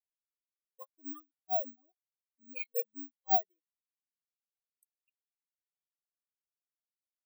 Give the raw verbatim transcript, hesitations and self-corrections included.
Tuoche mag pono yiende gi ode